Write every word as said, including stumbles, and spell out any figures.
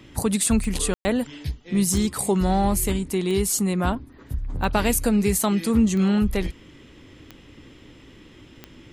Production culturelle, musique, romans, séries télé, cinéma, apparaissent comme des symptômes du monde tel